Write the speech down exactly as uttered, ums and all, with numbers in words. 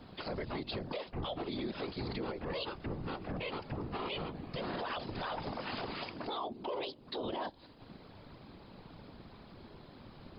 Clever creature. Oh, what do you think he's doing? Oh, great Gouda.